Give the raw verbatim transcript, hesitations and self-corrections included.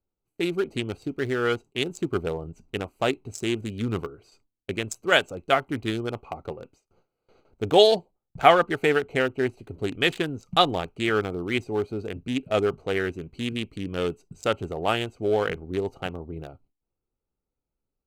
favorite team of superheroes and supervillains in a fight to save the universe against threats like Doctor Doom and Apocalypse. The goal? Power up your favorite characters to complete missions, unlock gear and other resources, and beat other players in PvP modes such as Alliance War and Real-Time Arena.